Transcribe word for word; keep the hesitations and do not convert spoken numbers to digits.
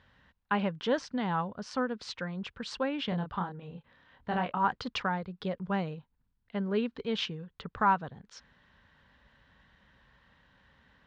I have just now a sort of strange persuasion upon me that I ought to try to get way, and leave the issue to Providence.